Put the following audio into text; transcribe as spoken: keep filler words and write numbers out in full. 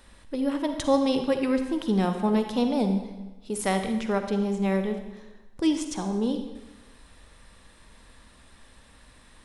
But you haven't told me what you were thinking of when I came in, he said, interrupting his narrative. Please tell me.